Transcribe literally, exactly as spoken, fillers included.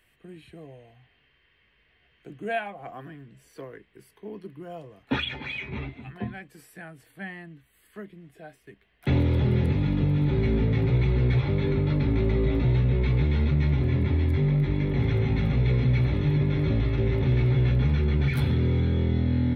Pretty sure. The Growler, I mean, sorry, it's called the Growler. I mean, that just sounds fan-freaking-tastic.